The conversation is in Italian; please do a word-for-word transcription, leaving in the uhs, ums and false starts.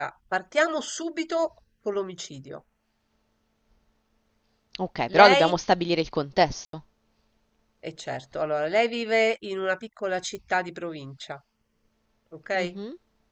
Ah, partiamo subito con l'omicidio. Ok, però dobbiamo Lei, stabilire il contesto. è certo, allora, lei vive in una piccola città di provincia, ok? Mhm.